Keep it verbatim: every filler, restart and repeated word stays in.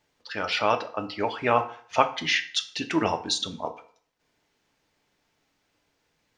Patriarchat Antiochia faktisch zum Titularbistum ab.